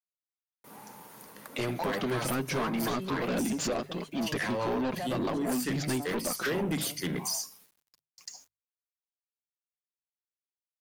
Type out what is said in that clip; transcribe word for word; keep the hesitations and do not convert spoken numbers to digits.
È un cortometraggio animato realizzato in Technicolor dalla Walt Disney Productions.